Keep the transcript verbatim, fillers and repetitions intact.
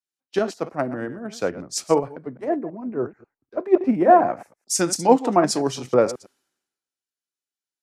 just the primary mirror segment. So I began to wonder, W T F, since most of my sources for that